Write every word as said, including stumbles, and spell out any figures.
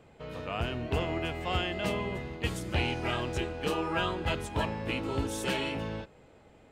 But I'm blowed if I know it's made round to go round, that's what people say.